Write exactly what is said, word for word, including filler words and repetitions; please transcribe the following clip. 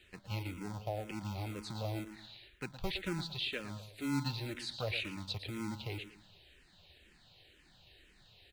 Andy Warhol eating omelets alone. But push comes to shove, food is an expression, it's a communication.